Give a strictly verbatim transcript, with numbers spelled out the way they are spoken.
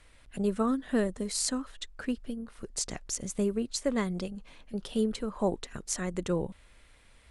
and Yvonne heard those soft, creeping footsteps as they reached the landing and came to a halt outside the door.